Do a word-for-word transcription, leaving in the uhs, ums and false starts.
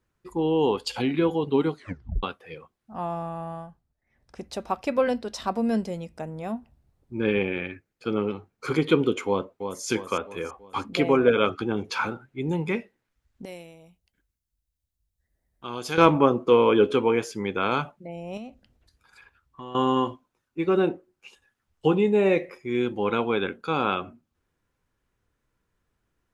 그리고 자려고 노력했던 것 같아요. 아, 그쵸. 바퀴벌레는 또 잡으면 되니깐요. 네. 저는 그게 좀 더 좋았을 것 같아요. 네. 바퀴벌레랑 그냥 자 있는 게? 네. 어, 제가 한번 또 여쭤보겠습니다. 네. 어, 이거는 본인의 그 뭐라고 해야 될까?